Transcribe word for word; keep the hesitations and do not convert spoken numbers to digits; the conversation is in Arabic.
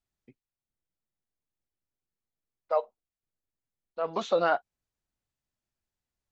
طب طب بص انا